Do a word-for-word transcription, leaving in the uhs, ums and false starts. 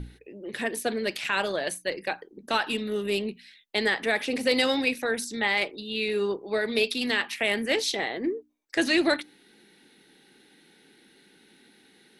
kind of some of the catalysts that got, got you moving in that direction? Because I know when we first met, you were making that transition, because we worked